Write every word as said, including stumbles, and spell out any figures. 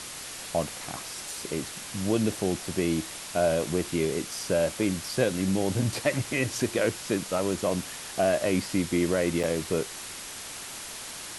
podcasts. It's wonderful to be uh, with you. It's uh, been certainly more than ten years ago since I was on uh, A C B Radio, but